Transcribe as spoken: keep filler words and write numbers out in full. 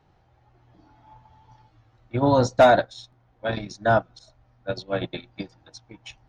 He was stylish while he is nervous, that's why he delegated the speech.